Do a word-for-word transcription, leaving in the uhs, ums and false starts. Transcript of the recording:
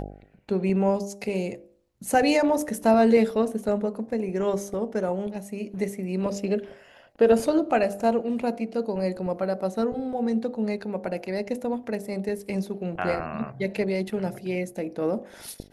Tuvimos que, sabíamos que estaba lejos, estaba un poco peligroso, pero aún así decidimos ir, pero solo para estar un ratito con él, como para pasar un momento con él, como para que vea que estamos presentes en su cumpleaños, Ah, ya que había hecho una fiesta y todo.